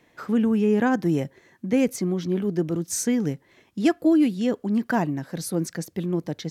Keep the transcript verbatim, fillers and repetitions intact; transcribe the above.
Хвилює і радує, де ці мужні люди беруть сили, якою є унікальна херсонська спільнота